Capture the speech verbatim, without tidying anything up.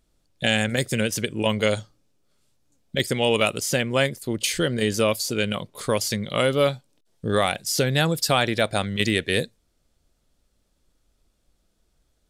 and make the notes a bit longer. Make them all about the same length. We'll trim these off so they're not crossing over. Right, so now we've tidied up our MIDI a bit.